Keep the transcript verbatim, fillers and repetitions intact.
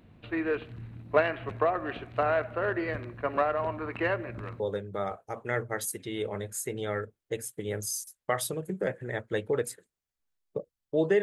See this plans for progress at five thirty and come right on to the cabinet room. বলেন বা আপনার varsity অনেক senior experience পারসনও কিন্তু এখানে apply করেছে। তো ওদের